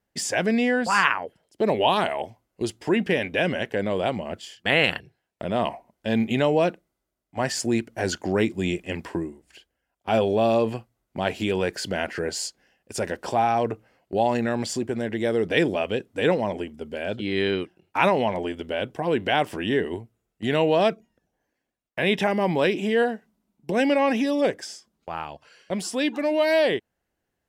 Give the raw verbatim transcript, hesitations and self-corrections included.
Seven years? Wow. It's been a while. It was pre-pandemic. I know that much. Man. I know. And you know what? My sleep has greatly improved. I love my Helix mattress. It's like a cloud. Wally and Irma sleep in there together. They love it. They don't want to leave the bed. Cute. I don't want to leave the bed. Probably bad for you. You know what? Anytime I'm late here, blame it on Helix. Wow. I'm sleeping away.